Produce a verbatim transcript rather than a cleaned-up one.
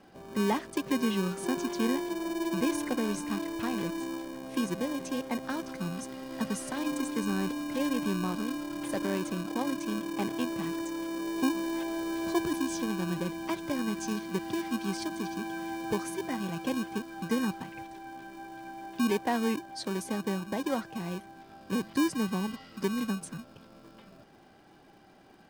L'article du jour s'intitule Discovery Stack Pilots, Feasibility and Outcomes of a Scientist-Designed Peer-Review Model Separating Quality and Impact, ou Proposition d'un modèle alternatif de peer review scientifique pour séparer la qualité de l'impact. Il est paru sur le serveur BioArchive le douze novembre deux mille vingt-cinq.